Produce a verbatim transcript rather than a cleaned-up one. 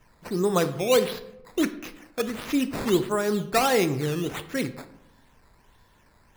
You know my voice. Speak, I beseech you, for I am dying here in the street.